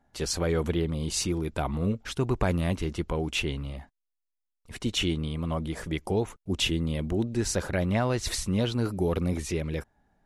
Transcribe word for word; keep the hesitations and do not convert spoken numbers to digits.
Те свое время и силы тому, чтобы понять эти поучения. В течение многих веков учение Будды сохранялось в снежных горных землях.